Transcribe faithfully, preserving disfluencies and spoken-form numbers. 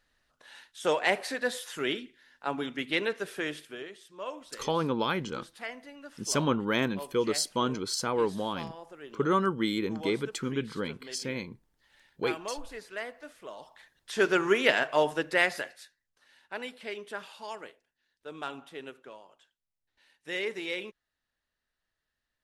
So Exodus three, and we'll begin at the first verse. Moses calling Elijah, and someone ran and filled a sponge with sour wine, put it on a reed, and gave it to him to drink, saying, Wait. Now Moses led the flock to the rear of the desert, and he came to Horeb, the mountain of God. There the angel